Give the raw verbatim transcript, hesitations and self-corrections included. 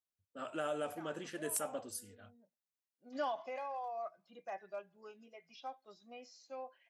La, la- la No, fumatrice del però sabato sera. mh, no, però ti ripeto, dal duemiladiciotto ho smesso